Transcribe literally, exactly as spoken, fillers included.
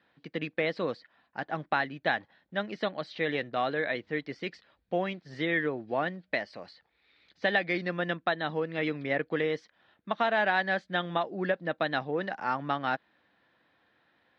three pesos at ang palitan ng isang Australian dollar ay thirty-six point zero one pesos. Sa lagay naman ng panahon ngayong Miyerkules, makararanas ng maulap na panahon ang mga